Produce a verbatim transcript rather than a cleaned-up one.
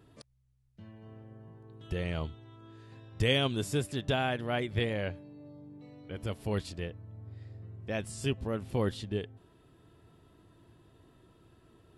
Damn. Damn, the sister died right there. That's unfortunate. That's super unfortunate.